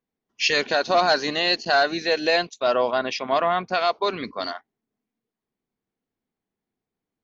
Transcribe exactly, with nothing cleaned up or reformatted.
شرکت‌ها هزینه تعویض لنت و روغن شما رو هم تقبل میکنن.